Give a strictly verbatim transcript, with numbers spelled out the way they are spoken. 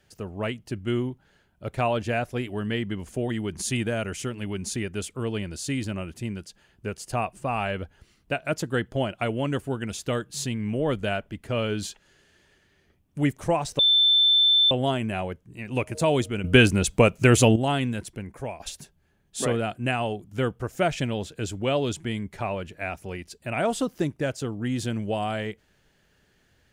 It's the right to boo a college athlete, where maybe before you wouldn't see that, or certainly wouldn't see it this early in the season on a team that's that's top five. That, that's a great point. I wonder if we're going to start seeing more of that, because we've crossed the line now. It, look, it's always been a business, but there's a line that's been crossed. So right. that now they're professionals as well as being college athletes. And I also think that's a reason why